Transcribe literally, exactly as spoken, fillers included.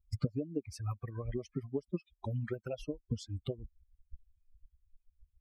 situación de que se va a prorrogar los presupuestos con un retraso pues en todo.